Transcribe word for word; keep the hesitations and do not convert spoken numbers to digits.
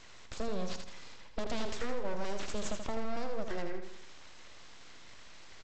Pleased, but I tremble lest he should fall in love with her.